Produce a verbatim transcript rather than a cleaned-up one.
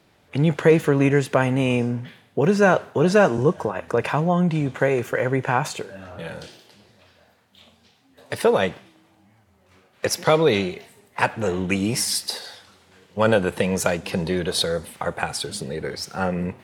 And you pray for leaders by name. What does that what does that look like? Like, how long do you pray for every pastor? Yeah. I feel like it's probably at the least one of the things I can do to serve our pastors and leaders. Um,